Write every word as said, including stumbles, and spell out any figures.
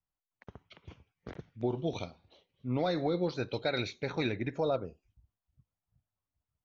burbuja, no hay huevos de tocar el espejo y el grifo a la vez.